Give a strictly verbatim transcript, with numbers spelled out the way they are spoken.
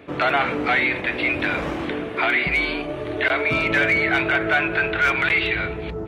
Tanah air tercinta, hari ini kami dari Angkatan Tentera Malaysia